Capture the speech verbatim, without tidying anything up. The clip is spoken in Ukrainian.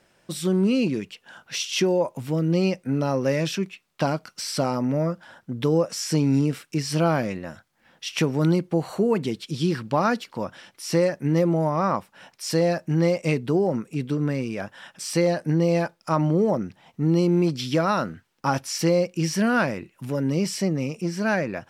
розуміють, що вони належать так само до синів Ізраїля, що вони походять, їх батько – це не Моав, це не Едом, Ідумея, це не Амон, не Мід'ян, а це Ізраїль, вони сини Ізраїля.